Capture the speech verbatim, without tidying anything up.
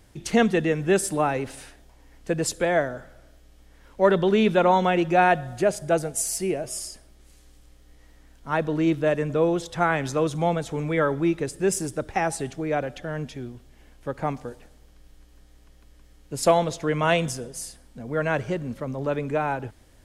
tempted in this life to despair or to believe that Almighty God just doesn't see us. I believe that in those times, those moments when we are weakest, this is the passage we ought to turn to for comfort. The psalmist reminds us that we are not hidden from the living God